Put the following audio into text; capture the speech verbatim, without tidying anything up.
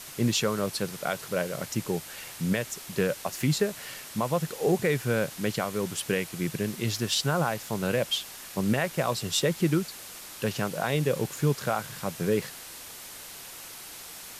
In de show notes zetten we het uitgebreide artikel met de adviezen. Maar wat ik ook even met jou wil bespreken, Wiebren, is de snelheid van de reps. Want merk je als je een setje doet, dat je aan het einde ook veel trager gaat bewegen.